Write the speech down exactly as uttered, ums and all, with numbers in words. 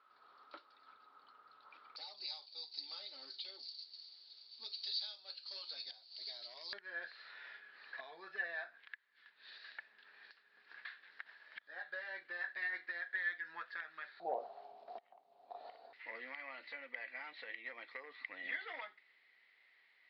Probably how filthy mine are too. Look at this, how much clothes I got. I got all of this, all of that, that bag, that bag, that bag, and what's on my floor. Well, you might want to turn it back on so I can get my clothes clean. You're the one.